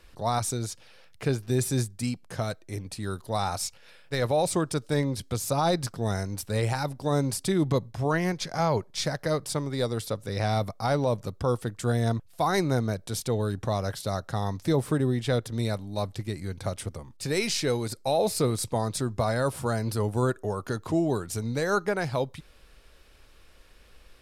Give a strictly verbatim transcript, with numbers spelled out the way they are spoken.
glasses, because this is deep cut into your glass. They have all sorts of things besides Glens. They have Glens too, but branch out. Check out some of the other stuff they have. I love the Perfect Dram. Find them at distillery products dot com. Feel free to reach out to me. I'd love to get you in touch with them. Today's show is also sponsored by our friends over at Orca Coolers, and they're going to help you.